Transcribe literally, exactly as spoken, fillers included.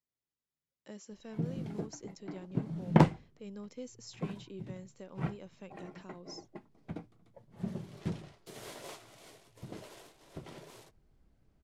As the family moves into their new home, they notice strange events that only affect their cows.